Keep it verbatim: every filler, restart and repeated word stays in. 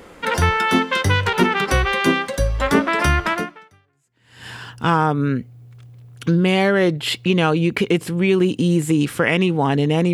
Um, marriage, you know, you c- it's really easy for anyone in any